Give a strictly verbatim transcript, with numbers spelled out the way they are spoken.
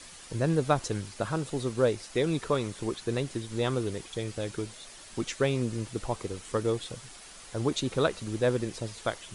And then the vatams, the handfuls of reis, the only coins for which the natives of the Amazon exchanged their goods, which rained into the pocket of Fragoso, and which he collected with evident satisfaction.